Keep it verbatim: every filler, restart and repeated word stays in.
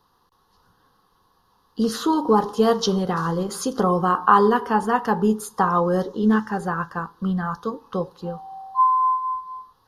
Il suo quartier generale si trova all'Akasaka Beats Tower in Akasaka, Minato, Tokyo.